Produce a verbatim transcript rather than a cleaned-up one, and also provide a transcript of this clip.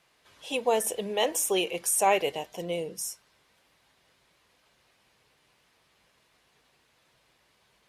He was immensely excited at the news.